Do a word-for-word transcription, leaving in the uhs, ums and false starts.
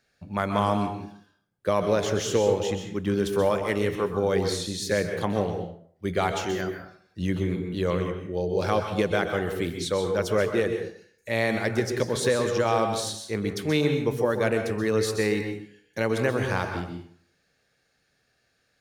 My mom, God bless her soul, she would do this for all any of her boys. She said, come home, we got you. You can, you know, we'll, we'll help you get back on your feet. So that's what I did. And I did a couple sales jobs in between before I got into real estate, and I was never happy.